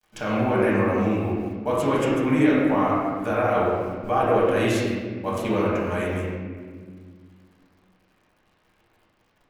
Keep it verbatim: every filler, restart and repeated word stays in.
tambua neno la Mungu. Wakiwachukulia kwa dharau, bado wataishi wakiwa na tumaini.